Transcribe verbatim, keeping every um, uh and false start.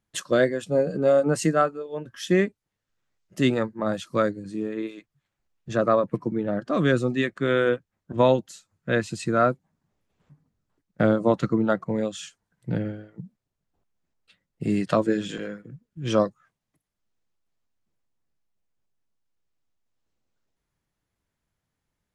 Os colegas na na na cidade onde cresci, tinha mais colegas e aí já dava para combinar. Talvez um dia que volte a essa cidade, eh, volte a combinar com eles, eh, e talvez, eh, jogue.